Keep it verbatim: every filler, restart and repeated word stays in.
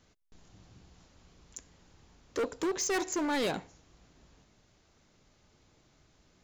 тук тук сердце мое